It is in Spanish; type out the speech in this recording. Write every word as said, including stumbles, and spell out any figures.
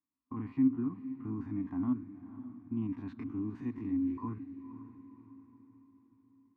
Por ejemplo, produce metanol, mientras que produce etilenglicol.